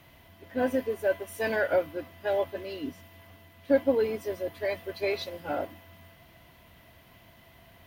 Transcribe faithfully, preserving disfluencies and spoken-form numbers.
Because it is at the center of the Peloponnese, Tripolis is a transportation hub.